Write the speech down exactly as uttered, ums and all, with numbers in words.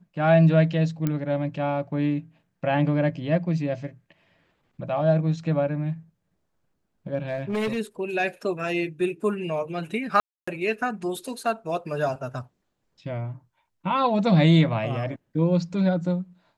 क्या एंजॉय किया स्कूल वगैरह में? क्या कोई प्रैंक वगैरह किया है कुछ, या फिर बताओ यार कुछ उसके बारे में अगर है तो। मेरी स्कूल लाइफ तो भाई बिल्कुल नॉर्मल थी। हाँ, पर ये था दोस्तों के साथ बहुत मजा आता था। अच्छा। हाँ वो तो है ही है भाई यार, हाँ। दोस्तों के साथ तो